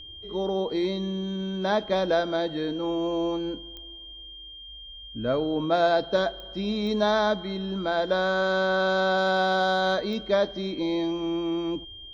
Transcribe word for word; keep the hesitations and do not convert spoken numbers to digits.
إنك لمجنون لو ما تأتينا بالملائكة إن